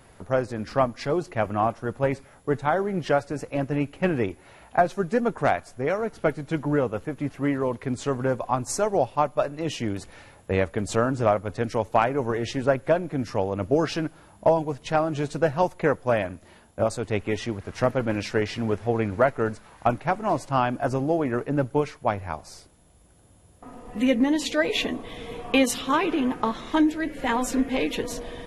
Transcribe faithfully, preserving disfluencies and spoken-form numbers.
President Trump chose Kavanaugh to replace retiring Justice Anthony Kennedy. As for Democrats, they are expected to grill the fifty-three-year-old conservative on several hot-button issues. They have concerns about a potential fight over issues like gun control and abortion, along with challenges to the health care plan. They also take issue with the Trump administration withholding records on Kavanaugh's time as a lawyer in the Bush White House. The administration is hiding one hundred thousand pages